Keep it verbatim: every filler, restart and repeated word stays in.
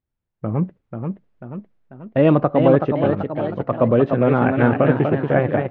فهمت فهمت فهمت. هي ما هي ما تقبلتش تقبلتش الكلام، الكلام ما تقبلتش ان انا احنا نفركش وبتاع.